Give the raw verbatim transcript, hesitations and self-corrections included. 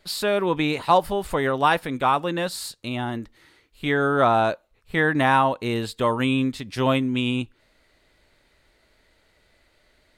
episode will be helpful for your life and godliness. And here, uh, here now is Doreen to join me